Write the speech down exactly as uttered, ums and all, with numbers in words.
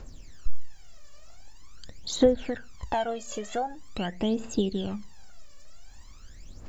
шифр второй сезон пятая серия.